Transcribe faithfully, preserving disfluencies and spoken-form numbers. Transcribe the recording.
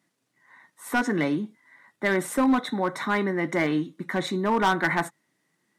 Suddenly, there is so much more time in the day because she no longer has